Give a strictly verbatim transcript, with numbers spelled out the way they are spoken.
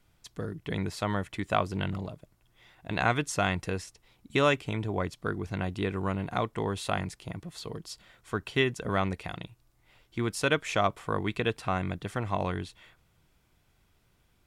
Whitesburg during the summer of two thousand eleven. An avid scientist, Eli came to Whitesburg with an idea to run an outdoor science camp of sorts for kids around the county. He would set up shop for a week at a time at different hollers